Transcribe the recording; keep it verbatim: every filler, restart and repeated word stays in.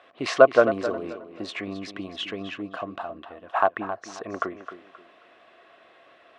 He slept uneasily, his dreams being strangely compounded of happiness and grief.